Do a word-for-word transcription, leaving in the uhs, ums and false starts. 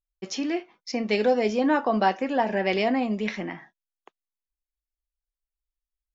Chile se integró de lleno a combatir las rebeliones indígenas.